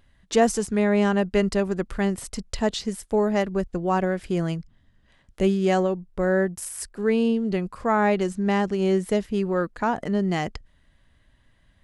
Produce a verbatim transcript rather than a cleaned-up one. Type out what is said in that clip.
Just as Mariana bent over the prince to touch his forehead with the water of healing, the yellow bird screamed and cried as madly as if he were caught in a net.